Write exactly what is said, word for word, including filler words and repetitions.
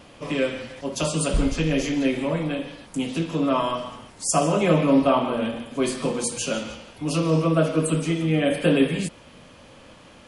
Od czasu zakończenia zimnej wojny nie tylko na salonie oglądamy wojskowy sprzęt. Możemy oglądać go codziennie w telewizji.